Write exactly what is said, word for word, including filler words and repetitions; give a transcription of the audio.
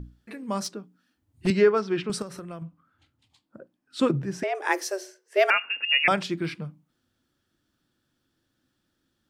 Master. He gave us Vishnu Sahasranam. So the same access, same Bhagwan Shri Krishna.